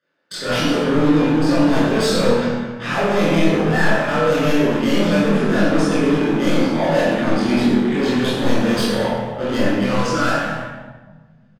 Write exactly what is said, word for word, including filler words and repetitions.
discussions that really go through something like this. So how they handle that, how they handle the games, I think for them, once they get through the games, all that becomes easier because you're just playing baseball again. You know, it's not